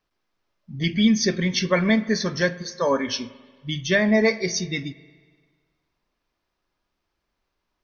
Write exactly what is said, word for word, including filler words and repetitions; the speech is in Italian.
Dipinse principalmente soggetti storici, di genere e si dedicò